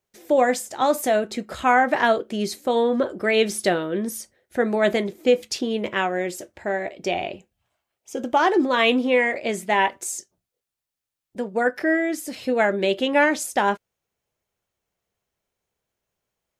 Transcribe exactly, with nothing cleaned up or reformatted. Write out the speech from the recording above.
forced also to carve out these foam gravestones for more than fifteen hours per day. So the bottom line here is that the workers who are making our stuff